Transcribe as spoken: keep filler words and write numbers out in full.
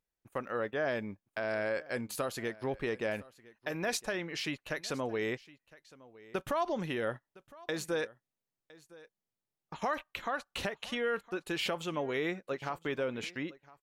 front of her again, uh, and starts to get gropey again. And this time she kicks him away. The problem here is that her her kick here that, that shoves him away, like halfway down the street,